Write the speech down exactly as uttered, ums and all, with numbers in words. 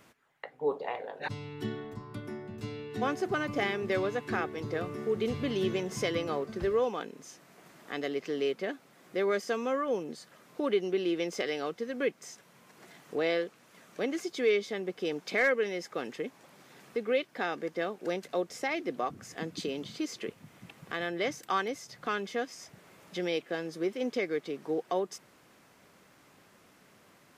Goat Island. Once upon a time, there was a carpenter who didn't believe in selling out to the Romans. And a little later, there were some Maroons who didn't believe in selling out to the Brits. Well, when the situation became terrible in his country, the great carpenter went outside the box and changed history. And unless honest, conscious Jamaicans with integrity go out